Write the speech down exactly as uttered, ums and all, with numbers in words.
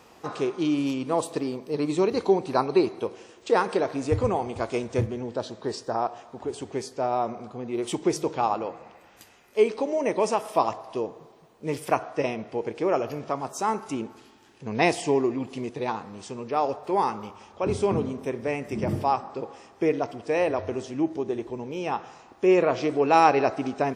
Anche i nostri revisori dei conti l'hanno detto, c'è anche la crisi economica che è intervenuta su, questa, su, questa, come dire, su questo calo. E il Comune cosa ha fatto nel frattempo? Perché ora la Giunta Mazzanti non è solo gli ultimi tre anni, sono già otto anni. Quali sono gli interventi che ha fatto per la tutela o per lo sviluppo dell'economia, per agevolare l'attività